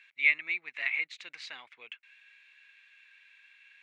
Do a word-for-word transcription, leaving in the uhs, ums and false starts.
The enemy with their heads to the southward.